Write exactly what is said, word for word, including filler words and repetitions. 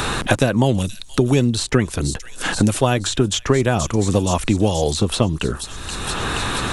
At that moment, the wind strengthened, and the flag stood straight out over the lofty walls of Sumter.